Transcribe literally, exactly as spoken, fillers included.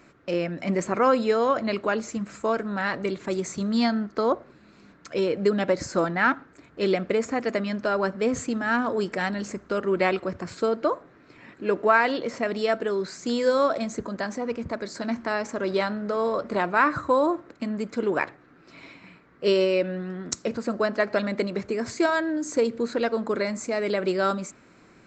eh, en desarrollo, en el cual se informa del fallecimiento eh, de una persona en la empresa de tratamiento de aguas décimas ubicada en el sector rural Cuesta Soto, lo cual se habría producido en circunstancias de que esta persona estaba desarrollando trabajo en dicho lugar. Eh, esto se encuentra actualmente en investigación. Se dispuso la concurrencia de la Brigada Homicidio